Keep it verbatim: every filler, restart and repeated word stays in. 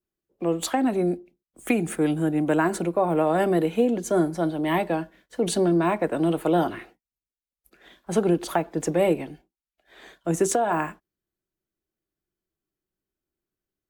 når du træner din finfølenhed, din balance, og du går og holder øje med det hele tiden, sådan som jeg gør, så kan du simpelthen mærke, at der er noget, der forlader dig. Og så kan du trække det tilbage igen. Og hvis det så er